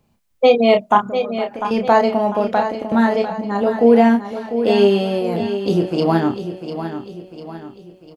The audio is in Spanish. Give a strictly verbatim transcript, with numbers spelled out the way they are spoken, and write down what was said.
tener tanto por parte de mi padre como por parte de mi madre, una locura. eh, y, y bueno,